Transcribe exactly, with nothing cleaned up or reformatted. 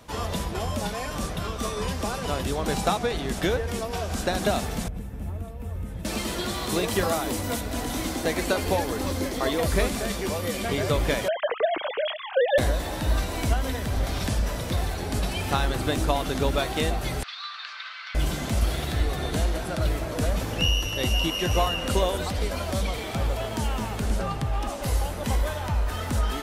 No, do you want me to stop it? You're good? Stand up. Blink your eyes. Take a step forward. Are you okay? He's okay. Time has been called to go back in. Okay, keep your guard closed.